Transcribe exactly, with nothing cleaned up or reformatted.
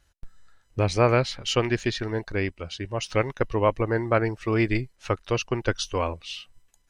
Les dades són difícilment creïbles i mostren que probablement van influir-hi factors contextuals.